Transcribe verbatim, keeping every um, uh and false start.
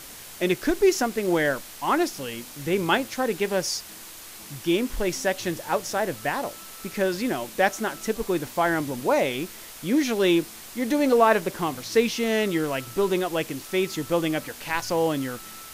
And it could be something where, honestly, they might try to give us gameplay sections outside of battle. Because, you know, that's not typically the Fire Emblem way. Usually, you're doing a lot of the conversation, you're like building up, like in Fates, you're building up your castle and you're